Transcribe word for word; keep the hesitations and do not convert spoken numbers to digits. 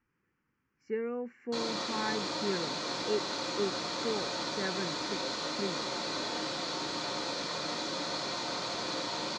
zero four five zero eight eight four seven six three.